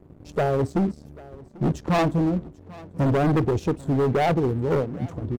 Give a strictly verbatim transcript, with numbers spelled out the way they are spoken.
diocese, each continent, and then the bishops who will gather in Rome in twenty